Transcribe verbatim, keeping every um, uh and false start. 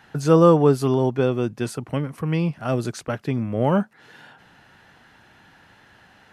Godzilla was a little bit of a disappointment for me. I was expecting more.